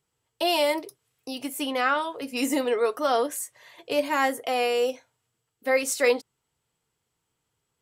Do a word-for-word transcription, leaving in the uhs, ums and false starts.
And you can see now, if you zoom in real close, it has a very strange